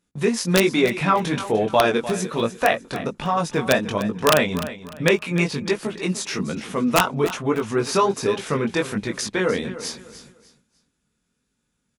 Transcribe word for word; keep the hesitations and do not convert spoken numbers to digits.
This may be accounted for by the physical effect of the past event on the brain, making it a different instrument from that which would have resulted from a different experience.